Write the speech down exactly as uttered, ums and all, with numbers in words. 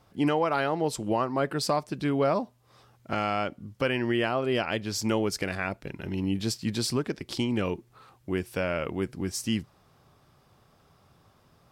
You know what? I almost want Microsoft to do well. Uh, but in reality, I just know what's going to happen. I mean, you just you just look at the keynote with uh, with with Steve.